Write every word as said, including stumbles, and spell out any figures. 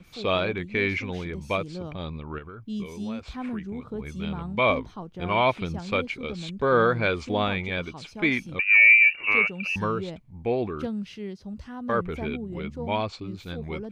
side occasionally abuts upon the river, though less frequently than above, and often such a spur has lying at its feet a immersed boulder carpeted with mosses and with